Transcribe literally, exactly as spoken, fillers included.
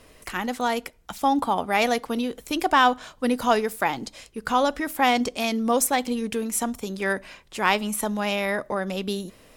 kind of like a phone call, right? Like when you think about when you call your friend, you call up your friend and most likely you're doing something. You're driving somewhere, or maybe